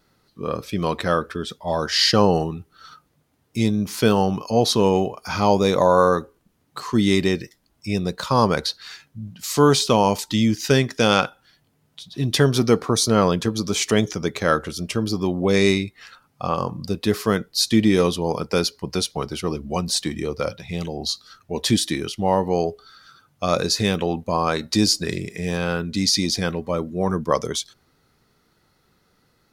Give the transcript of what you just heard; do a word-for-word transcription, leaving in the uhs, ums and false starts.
uh, female characters are shown in film, also how they are created in the comics. First off, do you think that in terms of their personality, in terms of the strength of the characters, in terms of the way um, the different studios, well, at this, at this point, there's really one studio that handles, well, two studios. Marvel uh, is handled by Disney and D C is handled by Warner Brothers.